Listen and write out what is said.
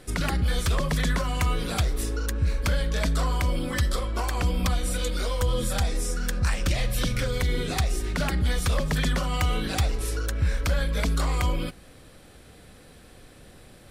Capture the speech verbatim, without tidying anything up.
Darkness no fear on light. Make them come, we go bomb. I say no size. I get it good lights. Darkness no fear on light. Make them come.